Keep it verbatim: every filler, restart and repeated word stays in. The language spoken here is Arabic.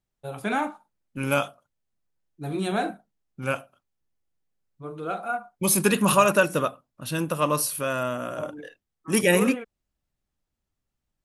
رافينها. لا. لامين يامال. لا. برضه لا. بص انت ليك محاولة تالتة بقى عشان انت خلاص ف طب ليك يعني ليك. قول.